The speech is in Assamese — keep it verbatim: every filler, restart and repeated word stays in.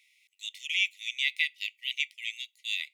গধূলি ঘৈণীয়েকে ভাত ৰান্ধি ফৰিঙক খুৱায়।